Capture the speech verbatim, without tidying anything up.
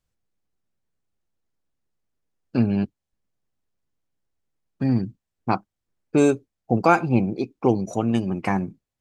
อืม อืมครับคือผมก็เห็นอีกกลุ่มคนหนึ่งเหมือนกัน